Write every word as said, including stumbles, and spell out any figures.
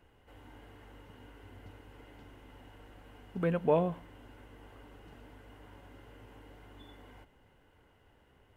Bên nó bo.